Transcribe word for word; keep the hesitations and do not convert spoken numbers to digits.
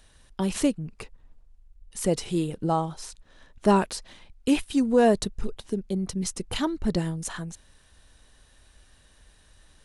"I think," said he at last, "that if you were to put them into Mister Camperdown's hands,